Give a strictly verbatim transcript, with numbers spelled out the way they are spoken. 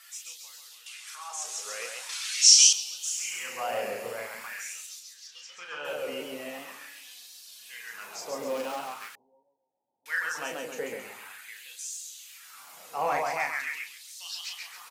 Crosses, right? So let's see if I correct myself. Let's put a V in. Storm going on. Where does my trigger? Oh, I can't.